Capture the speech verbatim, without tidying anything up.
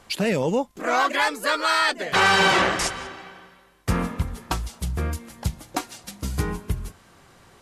Šta je ovo? Program za mlade!